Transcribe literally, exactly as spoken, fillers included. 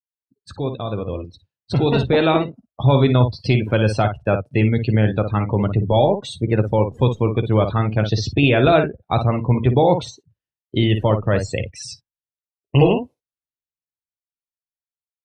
Skåd- ja, det var dåligt. Skådespelaren har vid något tillfälle sagt att det är mycket möjligt att han kommer tillbaks, vilket har folk, fått folk att tro att han kanske spelar, att han kommer tillbaks i Far Cry sex. Mm.